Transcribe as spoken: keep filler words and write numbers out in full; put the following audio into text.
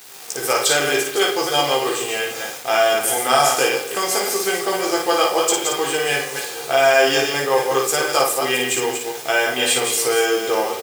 Zaczęty, które poznamy o godzinie dwunastej. Konsensus rynkowy zakłada odczyt na poziomie jednego procenta w ujęciu miesiąc do